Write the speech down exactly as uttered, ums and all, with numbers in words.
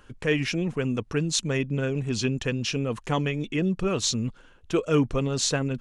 occasion when the prince made known his intention of coming in person to open a sanitary